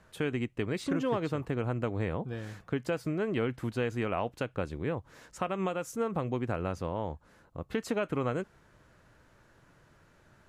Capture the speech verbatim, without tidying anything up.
쳐야 되기 때문에 신중하게 그렇겠죠. 선택을 한다고 해요. 네. 글자 수는 열두 자에서 열아홉 자까지고요. 사람마다 쓰는 방법이 달라서 필체가 드러나는